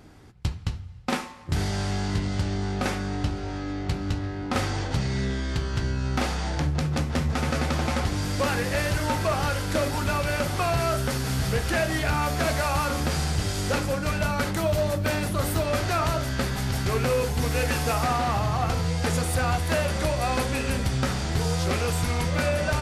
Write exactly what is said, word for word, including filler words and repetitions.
Paré en un bar como una vez más me quería cagar. La fonola comenzó a sonar, no lo pude evitar. Ella se acercó a mí, yo no supe la